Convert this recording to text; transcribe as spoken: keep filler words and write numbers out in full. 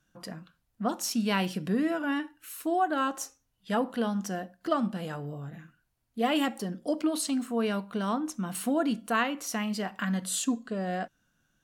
Wat zie jij gebeuren voordat jouw klanten klant bij jou worden? Jij hebt een oplossing voor jouw klant, maar voor die tijd zijn ze aan het zoeken.